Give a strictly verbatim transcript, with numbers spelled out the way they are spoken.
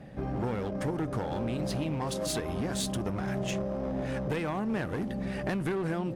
Royal protocol means he must say yes to the match. They are married, and Wilhelm